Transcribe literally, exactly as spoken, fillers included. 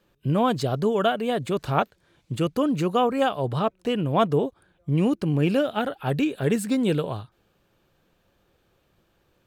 ᱱᱚᱶᱟ ᱡᱟᱹᱫᱩ ᱚᱲᱟᱜ ᱨᱮᱭᱟᱜ ᱡᱚᱛᱷᱟᱛ ᱡᱚᱛᱚᱱ ᱡᱚᱜᱟᱣ ᱨᱮᱭᱟᱜ ᱚᱵᱷᱟᱵ ᱛᱮ ᱱᱚᱶᱟ ᱫᱚ ᱧᱩᱛ, ᱢᱟᱹᱭᱞᱟᱹ ᱟᱨ ᱟᱹᱰᱤ ᱟᱹᱲᱤᱥ ᱜᱮ ᱧᱮᱞᱚᱜᱼᱟ ᱾